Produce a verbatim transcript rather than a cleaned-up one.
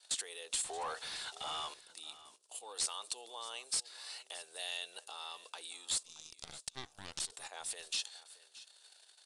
straight edge for um, the horizontal lines, and then um, I use the, the half inch